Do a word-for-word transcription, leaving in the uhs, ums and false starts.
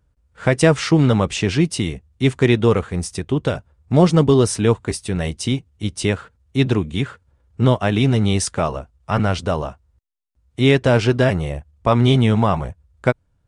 Хотя в шумном общежитии и в коридорах института можно было с легкостью найти и тех, и других, но Алина не искала, она ждала. И это ожидание, по мнению мамы, как